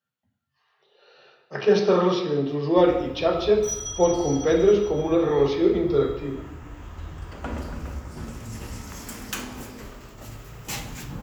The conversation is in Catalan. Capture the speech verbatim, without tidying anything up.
Aquesta relació entre usuari i xarxa pot comprendre's com una relació interactiva.